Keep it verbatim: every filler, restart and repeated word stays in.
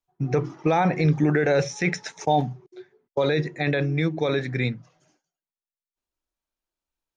The plan included a sixth form college and a new college green.